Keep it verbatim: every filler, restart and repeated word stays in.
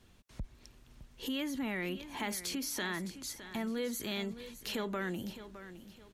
He is married, has two sons, and lives in Kilbirnie.